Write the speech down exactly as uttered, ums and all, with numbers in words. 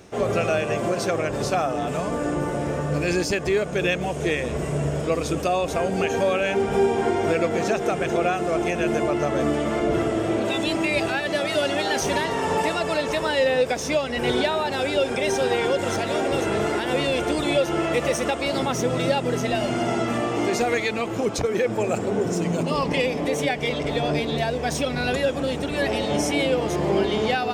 Contra la delincuencia organizada, ¿no? En ese sentido esperemos que los resultados aún mejoren de lo que ya está mejorando aquí en el departamento. Justamente ha habido a nivel nacional tema con el tema de la educación. En el I A B A han habido ingresos de otros alumnos, han habido disturbios, este, se está pidiendo más seguridad por ese lado. Usted sabe que no escucho bien por la música. No, que decía que en la educación han habido algunos disturbios en liceos o en el I A B A.